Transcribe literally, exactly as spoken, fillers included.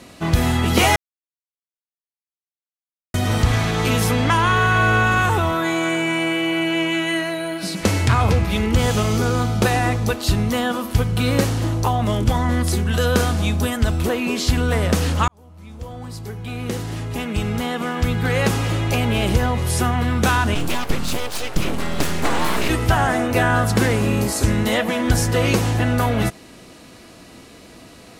You never look back, but you never forget all the ones who love you in the place you left. I hope you always forgive and you never regret, and you help somebody every chance you get. You find God's grace in every mistake and always